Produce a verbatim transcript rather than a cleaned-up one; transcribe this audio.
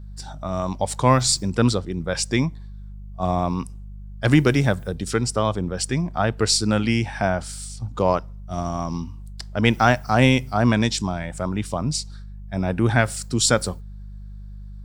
Um, of course, in terms of investing, um, everybody have a different style of investing. I personally have got, um, I mean, I, I, I manage my family funds, and I do have two sets of